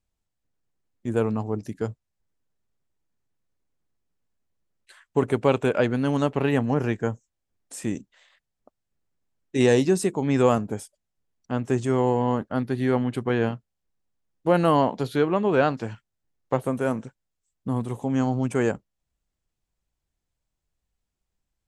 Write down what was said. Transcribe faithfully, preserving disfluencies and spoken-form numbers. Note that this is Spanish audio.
y dar unas vuelticas. Porque aparte, ahí venden una parrilla muy rica. Sí. Y ahí yo sí he comido antes. Antes yo, antes yo iba mucho para allá. Bueno, te estoy hablando de antes, bastante antes. Nosotros comíamos mucho allá.